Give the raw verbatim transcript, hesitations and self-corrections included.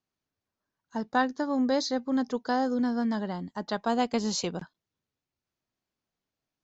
El parc de bombers rep una trucada d'una dona gran, atrapada a casa seva.